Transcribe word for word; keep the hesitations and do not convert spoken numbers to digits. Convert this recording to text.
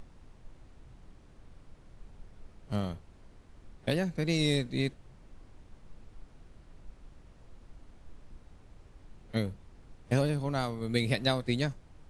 Ờ. Đấy nhá, thế thì, thì... Ừ. Thế thôi, hôm nào mình hẹn nhau tí nhá.